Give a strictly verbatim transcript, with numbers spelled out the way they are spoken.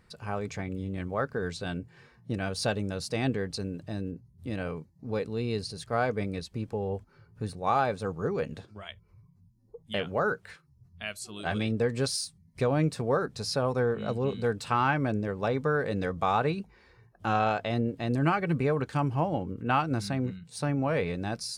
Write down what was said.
highly trained union workers and, you know, setting those standards. And, and you know, what Lee is describing is people whose lives are ruined. Right. Yeah. At work. Absolutely. I mean, they're just going to work to sell their mm-hmm. a little their time and their labor and their body. Uh, and, and they're not going to be able to come home, not in the mm-hmm. same same way. And that's